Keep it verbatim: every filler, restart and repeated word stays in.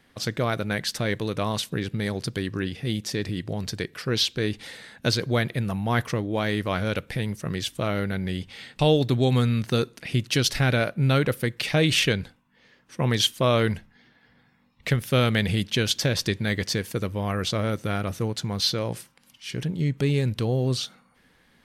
A guy at the next table had asked for his meal to be reheated. He wanted it crispy. As it went in the microwave, I heard a ping from his phone, and he told the woman that he'd just had a notification from his phone confirming he'd just tested negative for the virus. I heard that. I thought to myself, shouldn't you be indoors?